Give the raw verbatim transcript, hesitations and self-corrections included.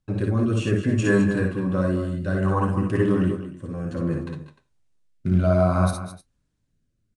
Quando c'è più gente, tu dai, dai una mano in quel periodo lì, fondamentalmente. La